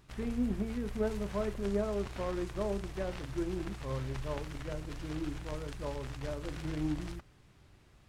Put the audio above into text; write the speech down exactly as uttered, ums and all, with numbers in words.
Green fields when the white and yellow forage all together green, forage all together green, forage all together green.